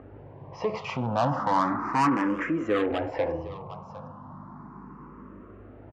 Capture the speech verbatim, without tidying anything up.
six three nine four, four nine three zero one seven.